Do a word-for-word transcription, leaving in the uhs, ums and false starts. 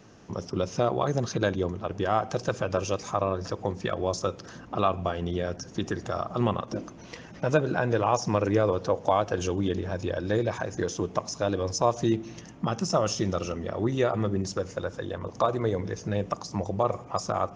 الثلاثاء، وأيضا خلال يوم الأربعاء ترتفع درجات الحرارة لتكون في أواسط الأربعينيات في تلك المناطق. نذهب الآن للعاصمة الرياض والتوقعات الجوية لهذه الليلة، حيث يسود طقس غالبا صافي مع تسعة وعشرين درجة مئوية. أما بالنسبة للثلاث أيام القادمة، يوم الاثنين طقس مغبر مع ساعات